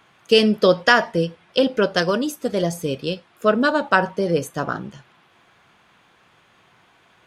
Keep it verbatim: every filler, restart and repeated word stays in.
Kento Tate, el protagonista de la serie, formaba parte de esta banda.